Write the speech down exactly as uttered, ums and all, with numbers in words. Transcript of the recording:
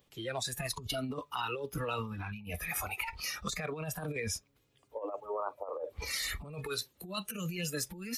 que ya nos está escuchando al otro lado de la línea telefónica. Óscar, buenas tardes. Hola, muy buenas tardes. Bueno, pues cuatro días después